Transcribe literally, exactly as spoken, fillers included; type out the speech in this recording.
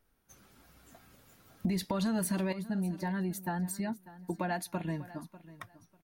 Disposa de serveis de mitjana distància operats per Renfe.